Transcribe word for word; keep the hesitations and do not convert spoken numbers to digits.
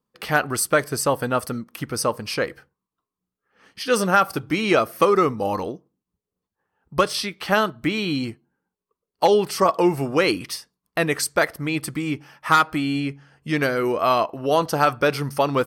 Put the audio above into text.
can't respect herself enough to keep herself in shape. She doesn't have to be a photo model, but she can't be ultra overweight and expect me to be happy, you know, uh, want to have bedroom fun with